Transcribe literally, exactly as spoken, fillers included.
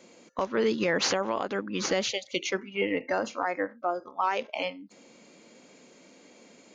Over the years, several other musicians contributed and ghostwritered both live and